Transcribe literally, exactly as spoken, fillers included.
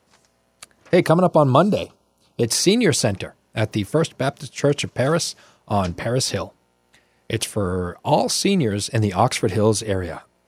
Hey, coming up on Monday, it's Senior Center at the First Baptist Church of Paris on Paris Hill. It's for all seniors in the Oxford Hills area.